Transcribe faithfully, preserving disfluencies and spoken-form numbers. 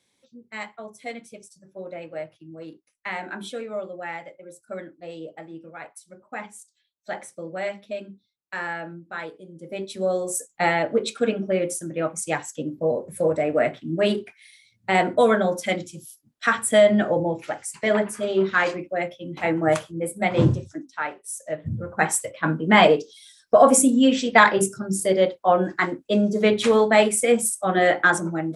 At alternatives to the four-day working week. Um, I'm sure you're all aware that there is currently a legal right to request flexible working um, by individuals, uh, which could include somebody obviously asking for the four-day working week, um, or an alternative pattern or more flexibility, hybrid working, home working. There's many different types of requests that can be made. But obviously, usually that is considered on an individual basis, on a as and when